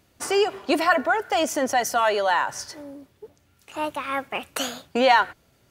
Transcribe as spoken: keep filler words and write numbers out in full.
See you. You've had a birthday since I saw you last. I got a birthday. Yeah.